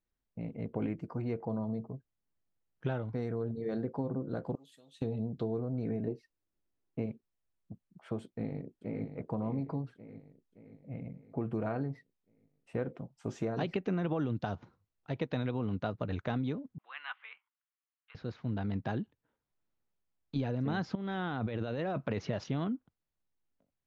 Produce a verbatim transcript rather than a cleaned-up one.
eh, eh, políticos y económicos, Claro, pero el nivel de corru- la corrupción se ve en todos los niveles eh, so- eh, eh, económicos, eh, culturales, ¿cierto? hay Sociales. que tener voluntad, hay que tener voluntad para el cambio, buena fe, eso es fundamental, y Sí, además una verdadera apreciación